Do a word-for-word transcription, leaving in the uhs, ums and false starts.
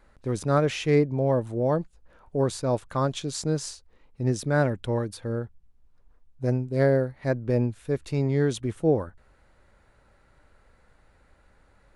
There was not a shade more of warmth or self-consciousness in his manner towards her than there had been fifteen years before.